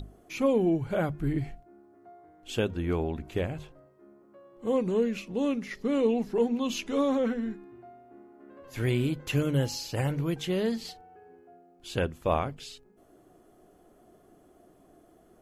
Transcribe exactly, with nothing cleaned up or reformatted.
"So happy," said the old cat. "A nice lunch fell from the sky." "Three tuna sandwiches?" said Fox.